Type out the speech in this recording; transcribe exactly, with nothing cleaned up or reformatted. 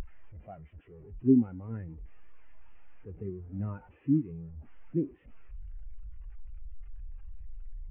five or six years old, it blew my mind that they were not feeding meat.